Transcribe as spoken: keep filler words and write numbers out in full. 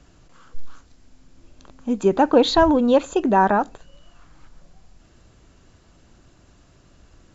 Где такой шалунья всегда рад.